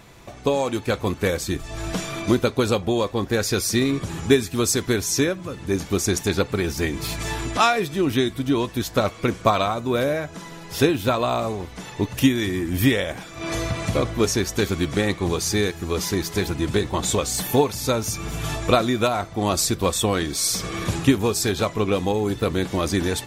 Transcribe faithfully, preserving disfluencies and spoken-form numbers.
Aleatório que acontece. Muita coisa boa acontece assim, desde que você perceba, desde que você esteja presente. Mas de um jeito ou de outro, estar preparado é, seja lá o, o que vier. Então que você esteja de bem com você, que você esteja de bem com as suas forças para lidar com as situações que você já programou e também com as inexperiências.